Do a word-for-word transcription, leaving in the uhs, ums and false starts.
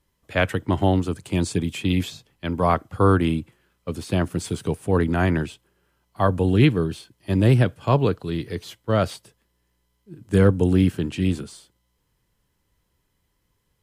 Patrick Mahomes of the Kansas City Chiefs and Brock Purdy of the San Francisco forty-niners are believers, and they have publicly expressed their belief in Jesus.